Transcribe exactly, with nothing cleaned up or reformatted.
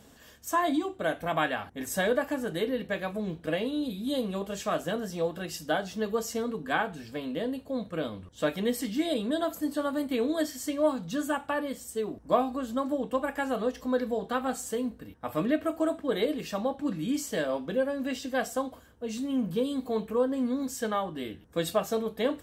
Saiu para trabalhar. Ele saiu da casa dele, ele pegava um trem e ia em outras fazendas, em outras cidades, negociando gados, vendendo e comprando. Só que nesse dia, em mil novecentos e noventa e um, esse senhor desapareceu. Gorgos não voltou para casa à noite como ele voltava sempre. A família procurou por ele, chamou a polícia, abriram a investigação, mas ninguém encontrou nenhum sinal dele. Foi se passando o tempo,